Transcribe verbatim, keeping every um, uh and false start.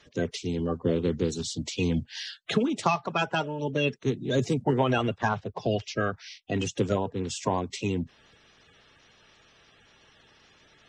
their team or grow their business and team. Can we talk about that a little bit? I think we're going down the path of culture and just developing a strong team.